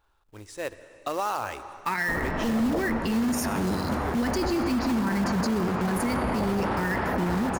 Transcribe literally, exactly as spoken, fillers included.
when he said, "Alive!" Art. When you were in school, what did you think you wanted to do? Was it the art field?